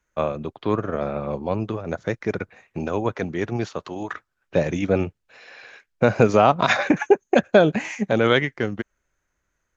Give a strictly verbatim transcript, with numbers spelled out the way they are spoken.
آه دكتور آه ماندو، انا فاكر ان هو كان بيرمي ساطور تقريبا. صح. انا فاكر كان